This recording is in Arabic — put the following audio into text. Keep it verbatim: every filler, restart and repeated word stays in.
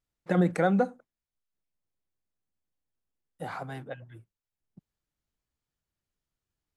تعمل الكلام ده؟ يا حبايب قلبي.